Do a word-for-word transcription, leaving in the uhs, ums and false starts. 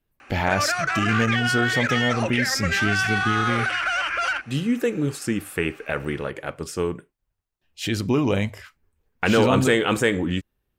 past demons or something are the beasts and she's the beauty. Do you think we'll see Faith every like episode? She's a blue link. I know. She's I'm saying. The... I'm saying. You